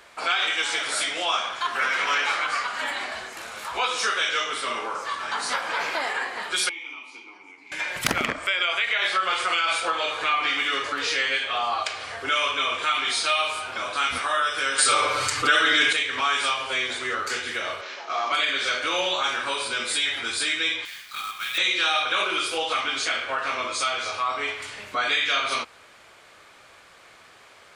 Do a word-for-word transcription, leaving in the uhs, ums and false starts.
Tonight you just get to see one. Congratulations. I wasn't sure if that joke was going to work. Just so you know, I'm sitting over there. No, thank you guys very much for coming out and supporting local comedy. We do appreciate it. Uh, we know, no, comedy's tough. You know, times are hard out there. So whatever you do to take your minds off of things, we are good to go. Uh, my name is Abdul. I'm your host and M C for this evening. Uh, my day job, I don't do this full time. I do this kind of part time on the side as a hobby. My day job is on